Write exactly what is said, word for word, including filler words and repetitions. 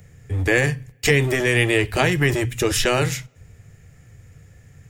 de kendilerini kaybedip coşar,